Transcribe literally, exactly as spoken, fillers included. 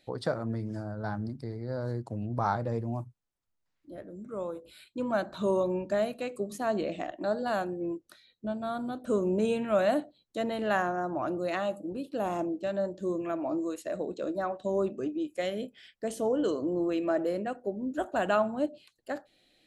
hỗ trợ mình ờ, làm những cái ờ, cúng bái đây đúng không? Dạ đúng rồi. Nhưng mà thường cái cái cú sa giới hạn đó là nó nó nó thường niên rồi á, cho nên là mọi người ai cũng biết làm, cho nên thường là mọi người sẽ hỗ trợ nhau thôi, bởi vì cái cái số lượng người mà đến đó cũng rất là đông ấy. Các